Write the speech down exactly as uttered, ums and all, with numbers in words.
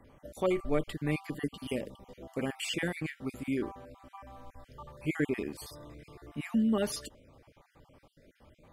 quite what to make of it yet, but I'm sharing it with you. Here it is. You must